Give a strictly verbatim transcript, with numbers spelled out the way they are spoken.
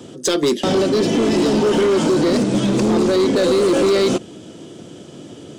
জাবির। Bangladesh tourism বোর্ডের উদ্যোগে আমরা ইতালি